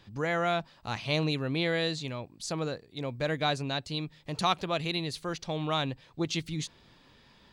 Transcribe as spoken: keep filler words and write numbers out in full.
Brera, uh, Hanley Ramirez, you know, some of the, you know, better guys on that team, and talked about hitting his first home run, which if you